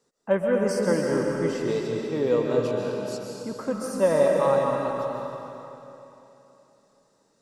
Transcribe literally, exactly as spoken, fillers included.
I've really started to appreciate imperial measurements. You could say I'm a